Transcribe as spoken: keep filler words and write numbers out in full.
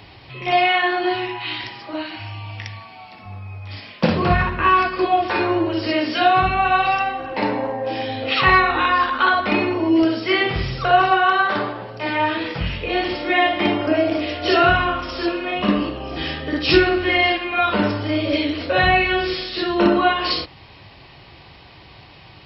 Never ask why. Why I confuse is all. How I abuse it so. And you spread the great talk to me. The truth it must, it fails to wash.